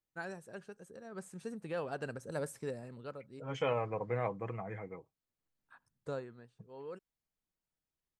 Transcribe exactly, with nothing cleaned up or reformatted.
انا عايز اسالك شويه اسئله بس مش لازم تجاوب عادي، انا بسالها بس كده يعني مجرد يا ايه. باشا اللي ربنا يقدرنا عليها جو. طيب ماشي، هو بيقول